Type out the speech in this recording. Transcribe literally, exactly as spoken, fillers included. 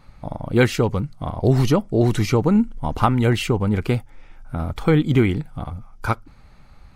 어, 열 시 오 분, 어, 오후죠. 오후 두 시 오 분, 어, 밤 열 시 오 분 이렇게 어, 토요일, 일요일 어, 각